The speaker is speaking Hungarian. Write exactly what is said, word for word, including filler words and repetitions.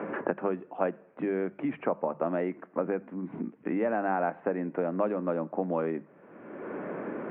Tehát, hogy ha egy kis csapat, amelyik azért jelen állás szerint olyan nagyon-nagyon komoly